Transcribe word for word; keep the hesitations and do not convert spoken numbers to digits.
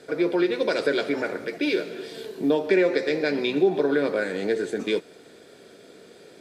partido político para hacer la firma respectiva. No creo que tengan ningún problema para, en ese sentido.